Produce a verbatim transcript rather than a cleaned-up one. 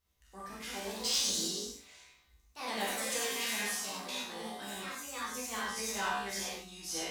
or control T, and then we're going to transform it. Oh, I know, figuring out, figuring out, figuring out. Here's how you use it.